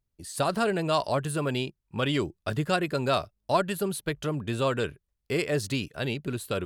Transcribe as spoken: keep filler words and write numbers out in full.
సాధారణంగా ఆటిజం అని మరియు అధికారికంగా autism spectrum disorder, A S D అని పిలుస్తారు.